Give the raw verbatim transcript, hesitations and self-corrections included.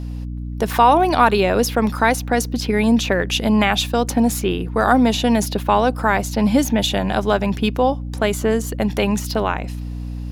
The following audio is from Christ Presbyterian Church in Nashville, Tennessee, where our mission is to follow Christ in His mission of loving people, places, and things to life.